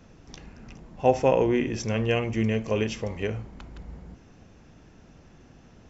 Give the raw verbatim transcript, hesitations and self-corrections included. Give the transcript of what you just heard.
how far away is Nanyang Junior College from here